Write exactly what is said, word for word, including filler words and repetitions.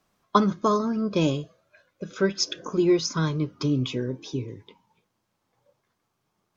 On the following day, the first clear sign of danger appeared.